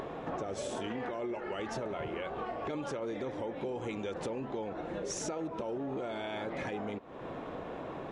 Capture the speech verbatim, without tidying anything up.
就選嗰六位出嚟嘅。今次我哋都好高興，就總共收到嘅提名